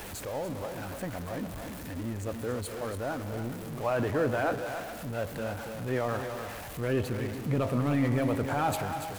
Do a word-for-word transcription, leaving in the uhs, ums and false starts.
installed, but I think I'm right, and he is up there as part of that, and we're glad to hear that, that uh, they are ready to be, get up and running again with the pastor.